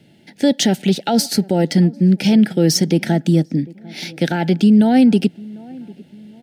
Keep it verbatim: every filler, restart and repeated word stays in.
wirtschaftlich auszubeutenden Kenngröße degradierten. Gerade die neuen Digitalisierungen